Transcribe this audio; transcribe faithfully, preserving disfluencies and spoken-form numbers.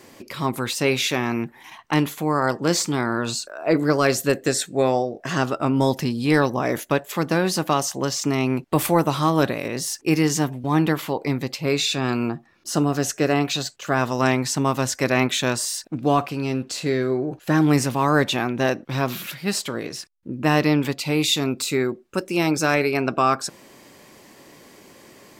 conversation. And for our listeners, I realize that this will have a multi-year life, but for those of us listening before the holidays, it is a wonderful invitation. Some of us get anxious traveling. Some of us get anxious walking into families of origin that have histories. That invitation to put the anxiety in the box